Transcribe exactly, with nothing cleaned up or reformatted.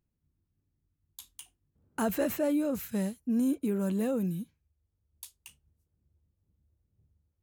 Afẹ́fẹ́ yóò fẹ́ ní ìrọ̀lẹ́ òní.